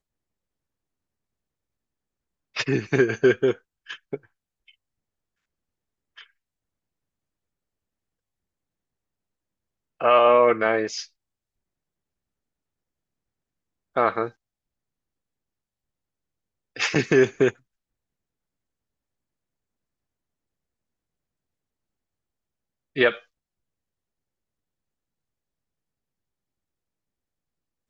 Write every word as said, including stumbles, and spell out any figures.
Oh, nice. Uh-huh. Yep.